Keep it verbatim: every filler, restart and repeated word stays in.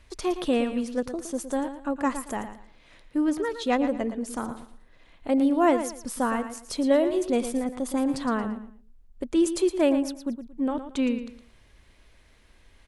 to take care of his little sister Augusta, who was much younger than himself, and he was, besides, to learn his lesson at the same time. But these two things would not do.